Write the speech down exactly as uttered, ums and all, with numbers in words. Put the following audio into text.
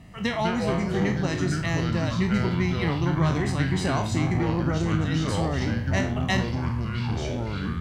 They're always looking for new pledges and uh, new people to be, you know, little brothers like yourself, so you can be a little brother in the, in the sorority. And, and